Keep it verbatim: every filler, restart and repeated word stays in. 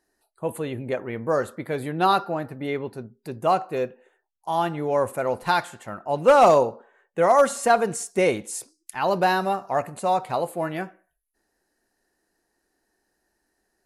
hopefully you can get reimbursed, because you're not going to be able to deduct it on your federal tax return. Although there are seven states, Alabama, Arkansas, California,